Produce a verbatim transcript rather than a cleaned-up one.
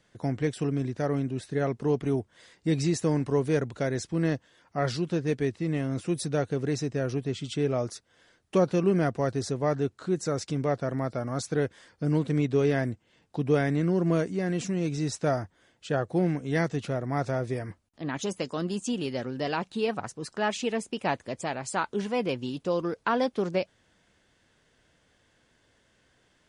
complexul militaro-industrial propriu. Există un proverb care spune: ajută-te pe tine însuți dacă vrei să te ajute și ceilalți. Toată lumea poate să vadă cât s-a schimbat armata noastră în ultimii doi ani. Cu doi ani în urmă, ea nici nu exista. Și acum, iată ce armată avem. În aceste condiții, liderul de la Kiev a spus clar și răspicat că țara sa își vede viitorul alături de